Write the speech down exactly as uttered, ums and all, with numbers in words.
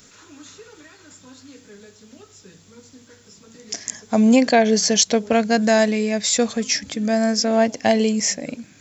а мне кажется что прогадали я все хочу тебя называть алисой